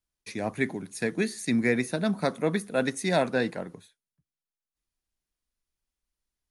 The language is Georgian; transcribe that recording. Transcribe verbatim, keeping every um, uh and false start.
აფრიკული ცეკვის, სიმღერისა და მხატვრობის ტრადიცია არ დაიკარგოს.